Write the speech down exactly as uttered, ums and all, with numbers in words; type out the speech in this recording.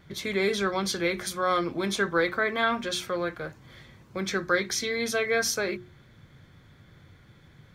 two days or once a day because we're on winter break right now, just for like a winter break series, I guess. That